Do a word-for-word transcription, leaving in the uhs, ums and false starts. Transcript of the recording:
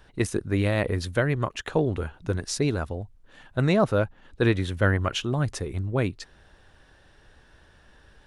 is that the air is very much colder than at sea level, and the other that it is very much lighter in weight.